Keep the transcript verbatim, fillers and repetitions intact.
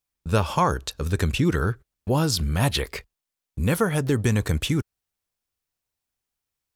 The heart of the computer was magic. Never had there been a computer